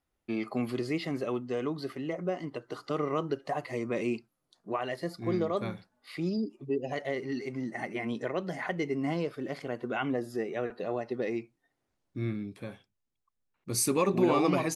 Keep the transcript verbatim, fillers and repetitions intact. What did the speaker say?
الكونفرزيشنز او الديالوجز في اللعبه انت بتختار الرد بتاعك هيبقى ايه، وعلى اساس كل امم رد فاهم. في ب- ه- ال- ال- يعني الرد هيحدد النهايه في الاخر هتبقى عامله ازاي او او هتبقى ايه. امم فاهم. بس برضو ولو انا هم بحس